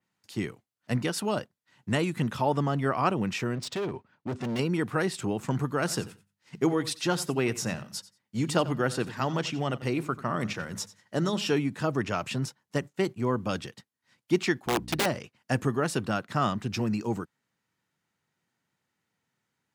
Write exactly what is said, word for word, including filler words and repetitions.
Q. And guess what? Now you can call them on your auto insurance too with the Name Your Price tool from Progressive. It works just the way it sounds. You tell Progressive how much you want to pay for car insurance, and they'll show you coverage options that fit your budget. Get your quote today at progressive dot com to join the over